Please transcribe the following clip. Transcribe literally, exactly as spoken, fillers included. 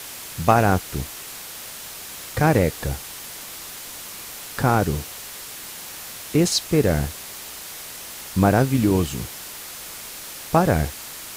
barato, careca, caro, esperar, maravilhoso, parar.